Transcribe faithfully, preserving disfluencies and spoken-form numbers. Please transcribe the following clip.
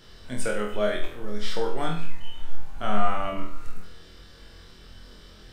instead of like a really short one. Um,